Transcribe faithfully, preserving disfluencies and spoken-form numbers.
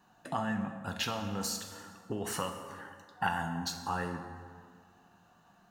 I'm a journalist, author, and I